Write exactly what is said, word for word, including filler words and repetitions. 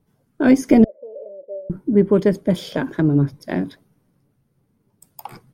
Oes gennych chi unrhyw wybodaeth bellach am y mater?